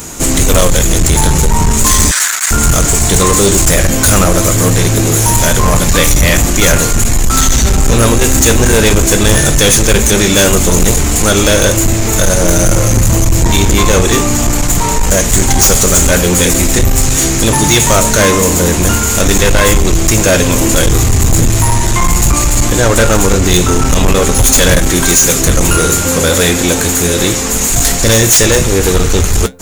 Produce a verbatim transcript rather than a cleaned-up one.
കുട്ടികൾ അവിടെ എത്തിയിട്ടുണ്ട്. ആ കുട്ടികളുടെ ഒരു തിരക്കാണ് അവിടെ കണ്ടുകൊണ്ടിരിക്കുന്നത്. എല്ലാവരും വളരെ ഹാപ്പിയാണ്. നമുക്ക് ചെന്ന് കയറിയപ്പോൾ തന്നെ അത്യാവശ്യം തിരക്കുകളില്ല എന്ന് തോന്നി. നല്ല രീതിയിൽ അവർ ആക്ടിവിറ്റീസൊക്കെ നല്ല അടിപൊളിയാക്കിയിട്ട്, പിന്നെ പുതിയ പാർക്കായതുകൊണ്ട് തന്നെ അതിൻ്റേതായ വൃത്തിയും കാര്യങ്ങളും ഉണ്ടായിരുന്നു. പിന്നെ അവിടെ നമ്മൾ എന്ത് ചെയ്തു, നമ്മളവിടെ കുറച്ച് ചില ആക്ടിവിറ്റീസിലൊക്കെ നമ്മൾ കുറേ റൈഡിലൊക്കെ കയറി. പിന്നെ ചില വീടുകൾക്ക്